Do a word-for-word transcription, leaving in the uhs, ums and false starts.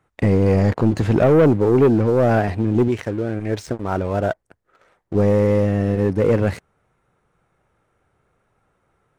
إيه كنت في الأول بقول اللي هو احنا ليه بيخلونا نرسم على ورق، وده ايه الرخامة